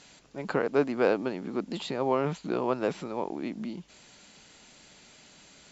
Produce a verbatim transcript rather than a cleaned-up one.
Then character development, if you could teach Singaporeans the one lesson what would it be?